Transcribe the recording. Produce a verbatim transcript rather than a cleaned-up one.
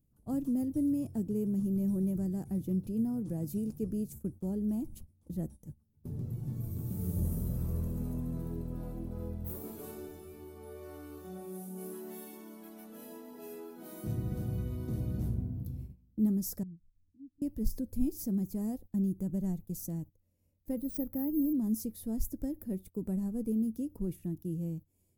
और मेलबर्न में अगले महीने होने वाला अर्जेंटीना और ब्राज़ील के बीच फुटबॉल मैच रद्द। नमस्कार, ये प्रस्तुत हैं समाचार अनीता बरार के साथ। फेडरल सरकार ने मानसिक स्वास्थ्य पर खर्च को बढ़ावा देने की घोषणा की है।